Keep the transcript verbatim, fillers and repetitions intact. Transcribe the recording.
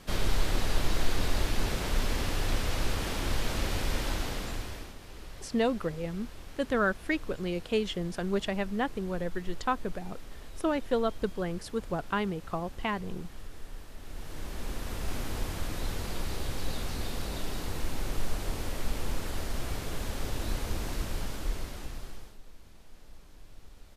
Know, Graham, that there are frequently occasions on which I have nothing whatever to talk about, so I fill up the blanks with what I may call padding.